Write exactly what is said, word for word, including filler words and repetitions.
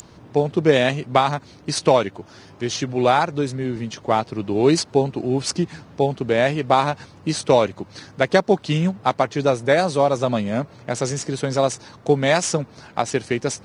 ponto br barra histórico. Vestibular dois mil e vinte e quatro dois ponto u f s c ponto br barra histórico. Daqui a pouquinho, a partir das dez horas da manhã, essas inscrições elas começam a ser feitas